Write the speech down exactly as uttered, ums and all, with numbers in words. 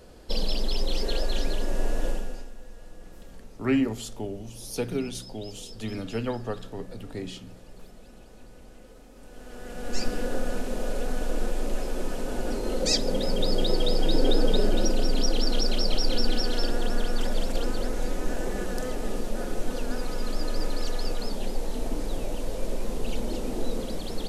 Array of schools, secondary schools giving a general practical education.